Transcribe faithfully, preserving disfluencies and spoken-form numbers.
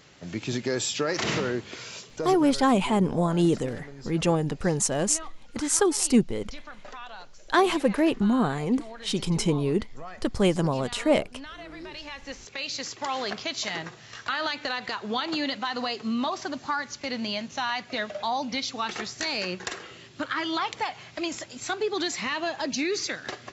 And because it goes straight through... I wish I hadn't one either, rejoined the princess. It is so stupid. I have a great mind, she continued, to play them all a trick. Not everybody has this spacious, sprawling kitchen. I like that I've got one unit. By the way, most of the parts fit in the inside. They're all dishwasher safe. But I like that. I mean, some people just have a, a juicer.